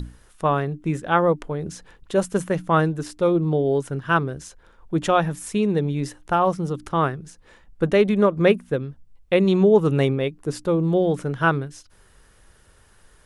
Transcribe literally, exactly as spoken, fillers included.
find these arrow points just as they find the stone mauls and hammers, which I have seen them use thousands of times, but they do not make them any more than they make the stone mauls and hammers.